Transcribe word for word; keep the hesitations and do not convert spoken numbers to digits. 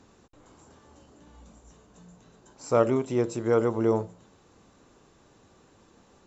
салют я тебя люблю